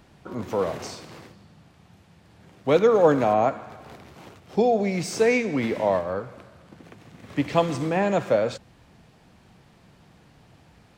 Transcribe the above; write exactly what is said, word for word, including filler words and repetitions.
for us. Whether or not who we say we are becomes manifest